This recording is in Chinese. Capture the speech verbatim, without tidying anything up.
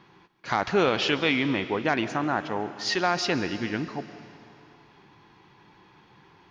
卡特是位于美国亚利桑那州希拉县的一个人口